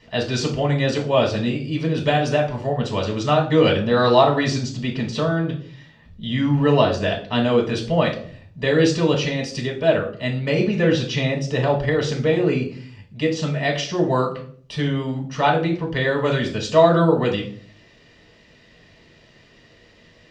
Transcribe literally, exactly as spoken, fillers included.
As disappointing as it was, and even as bad as that performance was, it was not good, and there are a lot of reasons to be concerned. You realize that, I know at this point. There is still a chance to get better, and maybe there's a chance to help Harrison Bailey get some extra work to try to be prepared, whether he's the starter or whether he...